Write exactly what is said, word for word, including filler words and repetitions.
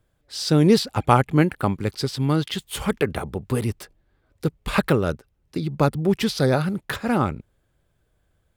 سٲنس apartment complexes منٛز چھ ژھۄٹہٕ ڈبہٕ بٔرتھ تہٕ پھكہٕ لد تہٕ یہ بدبو چھ سیاحن کھران۔